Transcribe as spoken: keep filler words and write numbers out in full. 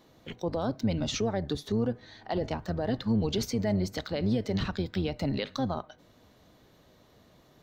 القضاة من مشروع الدستور الذي اعتبرته مجسداً لاستقلالية حقيقية للقضاء.